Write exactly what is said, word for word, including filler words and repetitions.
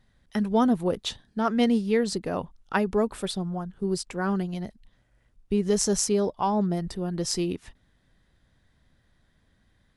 and one of which, not many years ago, I broke for someone who was drowning in it. Be this a seal all men to undeceive.